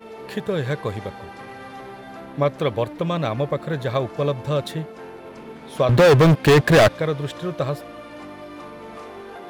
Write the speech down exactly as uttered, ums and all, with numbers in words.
ଦୁଃଖିତ ଏହା କହିବାକୁ, ମାତ୍ର ବର୍ତ୍ତମାନ ଆମ ପାଖରେ ଯାହା ଉପଲବ୍ଧ ଅଛି, ସ୍ୱାଦ ଏବଂ କେକ୍‌ରେ ଆକାର ଦୃଷ୍ଟିରୁ ତାହା